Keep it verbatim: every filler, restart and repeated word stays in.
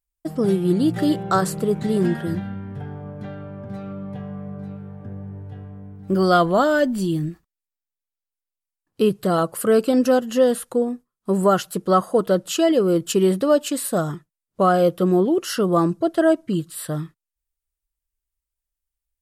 светлой великой Астрид Линдгрен. Глава один. Итак, фрекин Джорджеску, ваш теплоход отчаливает через два часа, поэтому лучше вам поторопиться.